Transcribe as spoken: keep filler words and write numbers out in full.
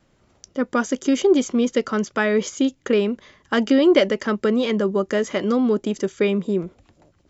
the prosecution dismissed the conspiracy claim arguing that the company and the workers had no motive to frame him